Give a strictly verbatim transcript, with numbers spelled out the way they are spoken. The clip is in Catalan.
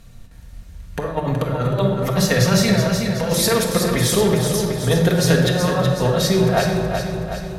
Però l'emperador va ser assassinat pels seus propis súbdits mentre assetjava la ciutat.